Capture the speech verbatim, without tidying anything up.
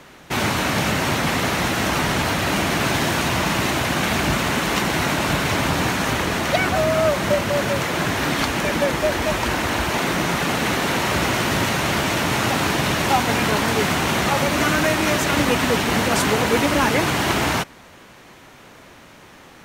Video बना रहे हैं।